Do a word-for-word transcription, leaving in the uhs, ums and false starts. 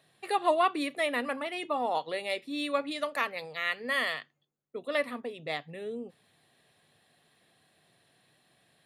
ก็เพราะว่าบรีฟในนั้นมันไม่ได้บอกเลยไงพี่ว่าพี่ต้องการอย่างงั้นน่ะ หนูก็เลยทำไปอีกแบบหนึ่ง